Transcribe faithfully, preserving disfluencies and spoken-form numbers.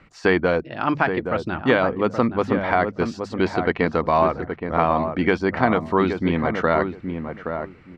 say that. Yeah, unpack say it for us now. Yeah, unpack let's un- let's yeah, unpack let's this let's specific unpack antibiotic, specific antibiotic um, because it kind of um, froze me in my track. Me in my track.